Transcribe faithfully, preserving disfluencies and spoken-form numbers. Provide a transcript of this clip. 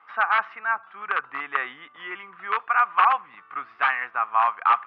a assinatura dele aí e ele enviou pra Valve, pros designers da Valve, a